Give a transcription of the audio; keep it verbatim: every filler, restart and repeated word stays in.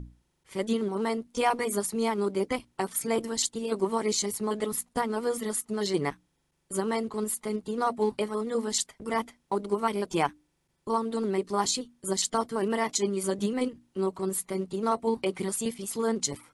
В един момент тя бе засмяно дете, а в следващия говореше с мъдростта на възрастна жена. За мен Константинопол е вълнуващ град, отговаря тя. Лондон ме плаши, защото е мрачен и задимен, но Константинопол е красив и слънчев.